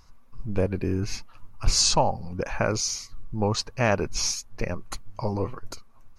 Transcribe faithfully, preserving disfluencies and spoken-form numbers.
that it is a song that has most added stamped all over it.